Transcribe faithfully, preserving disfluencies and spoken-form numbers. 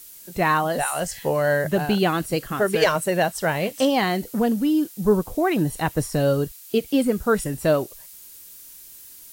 Dallas. Dallas for the uh, Beyonce concert. For Beyonce, that's right. And when we were recording this episode, it is in person. So